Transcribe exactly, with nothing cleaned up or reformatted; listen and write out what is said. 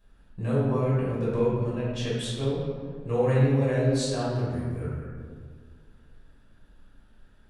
No word of the boatman at Chepstow, nor anywhere else down the river.